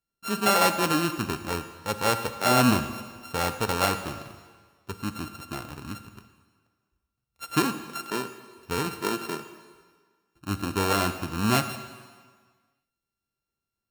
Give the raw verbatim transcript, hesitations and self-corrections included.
This is not like what it used to be. Like, that's also almond. So I put a like on it. The future's just not what it used to be. True. True. Very, very true. We can go on to the next